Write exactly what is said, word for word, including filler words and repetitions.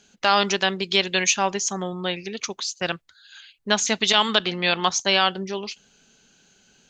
Daha önceden bir geri dönüş aldıysan onunla ilgili çok isterim. Nasıl yapacağımı da bilmiyorum. Aslında yardımcı olur.